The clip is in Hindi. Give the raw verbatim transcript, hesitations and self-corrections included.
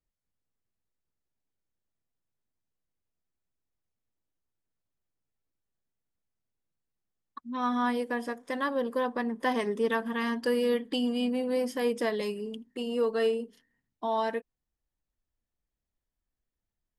हाँ हाँ, ये कर सकते हैं ना, बिल्कुल। अपन इतना हेल्दी रख रहे हैं तो ये टीवी भी, भी सही चलेगी, टी हो गई। और